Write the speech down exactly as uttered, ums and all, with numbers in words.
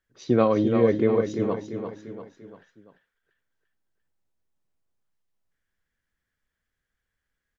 洗脑音乐给我洗脑。